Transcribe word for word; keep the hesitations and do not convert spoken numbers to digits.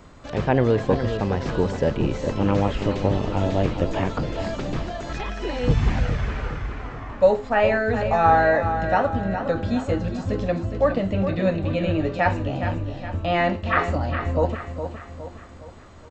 I kind of really focused on my school studies. When I watch football, I like the Packers. Both players are developing their pieces, which is such an important thing to do in the beginning of the chess game, and castling. Both